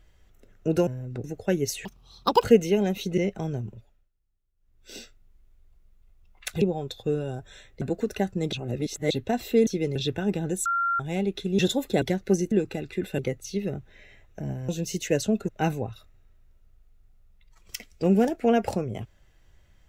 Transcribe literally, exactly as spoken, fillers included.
ou dans bon, vous croyez sûr, à prédire l'infidélité en amour. Libre entre euh, les beaucoup de cartes négatives dans la vie. J'ai pas fait le j'ai pas regardé si c'est un réel équilibre. Je trouve qu'il y a une carte positive, le calcul négative euh, dans une situation que à voir. Donc voilà pour la première.